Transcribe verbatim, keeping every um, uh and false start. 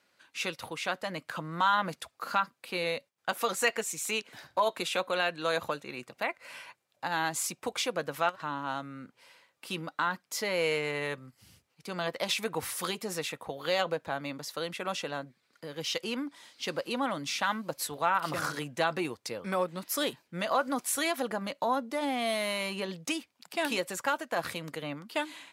של תחושת הנקמה המתוקה כאפרסק עסיסי, או כשוקולד, לא יכולתי להתאפק. הסיפוק שבדבר הכמעט, הייתי אומרת, אש וגופרית הזה שקורה הרבה פעמים בספרים שלו, של הרשעים שבאים על עונשם בצורה כן. המחרידה ביותר. מאוד נוצרי. מאוד נוצרי, אבל גם מאוד אה, ילדי. כן. כי את הזכרת את האחים גרים. כן.